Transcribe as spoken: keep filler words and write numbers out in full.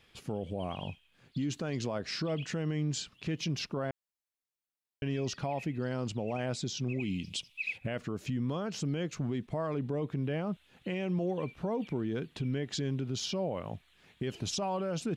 for a while. Use things like shrub trimmings, kitchen scraps, perennials, coffee grounds, molasses, and weeds. After a few months, the mix will be partly broken down and more appropriate to mix into the soil. If the sawdust that